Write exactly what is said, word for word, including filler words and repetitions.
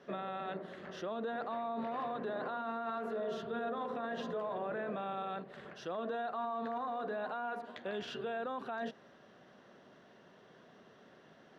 من شده آماده از عشق رخش دار من شده آماده از عشق رخش